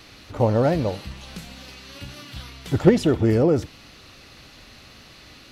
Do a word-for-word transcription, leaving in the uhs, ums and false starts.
corner angle. The creaser wheel is